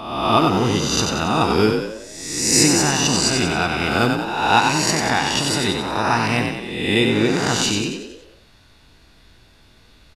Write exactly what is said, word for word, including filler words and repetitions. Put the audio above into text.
Đó là mô hình trong tấm lòng. Sinh ra trong một gia đình làm nghề lâm, anh trai cả trong gia đình có ba em nên Nguyễn Cao Trí